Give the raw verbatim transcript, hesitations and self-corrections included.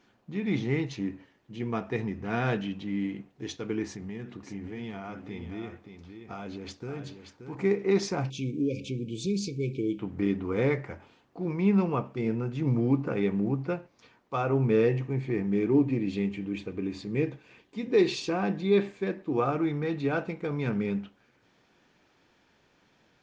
Dirigente de maternidade, de estabelecimento que venha a atender a gestante, porque esse artigo, o artigo duzentos e cinquenta e oito B do ECA, culmina uma pena de multa, aí é multa, para o médico, enfermeiro ou dirigente do estabelecimento que deixar de efetuar o imediato encaminhamento